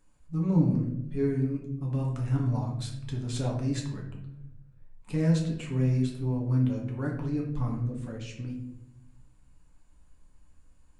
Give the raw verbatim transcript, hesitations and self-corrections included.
The moon, peering above the hemlocks to the southeastward, cast its rays through a window directly upon the fresh meat.